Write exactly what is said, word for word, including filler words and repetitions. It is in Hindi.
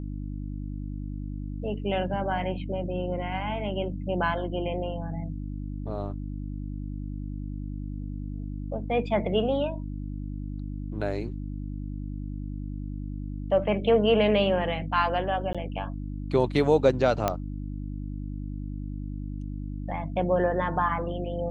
एक लड़का बारिश में भीग रहा है लेकिन उसके बाल गीले नहीं हो रहे हैं। हाँ। उसने छतरी ली है। नहीं। तो फिर क्यों गीले नहीं हो रहे हैं? पागल वागल है क्या? क्योंकि वो गंजा था। वैसे बोलो ना, बाल ही नहीं